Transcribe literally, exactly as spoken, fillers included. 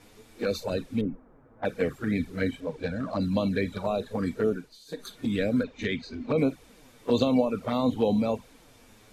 just like me, at their free informational dinner on Monday, July twenty-third at six p.m. at Jake's in Plymouth. Those unwanted pounds will melt